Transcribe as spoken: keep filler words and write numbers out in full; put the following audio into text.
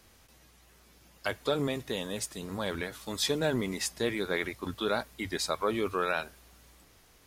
Actualmente en este inmueble funciona el Ministerio de Agricultura y Desarrollo Rural.